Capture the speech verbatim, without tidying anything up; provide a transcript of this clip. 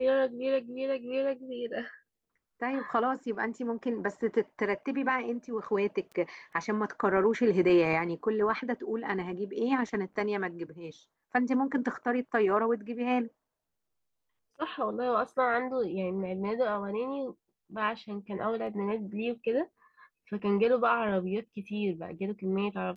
طيارة كبيرة كبيرة كبيرة كبيرة. طيب خلاص، يبقى انت ممكن بس ترتبي بقى انت واخواتك عشان ما تكرروش الهدية، يعني كل واحدة تقول انا هجيب ايه عشان التانية ما تجيبهاش، فانت ممكن تختاري الطيارة وتجيبيها له. صح والله، هو أصلا عنده يعني من عيد ميلاده الأولاني بقى، عشان كان أول عيد ميلاد ليه وكده، فكان جاله بقى عربيات كتير، بقى جاله كمية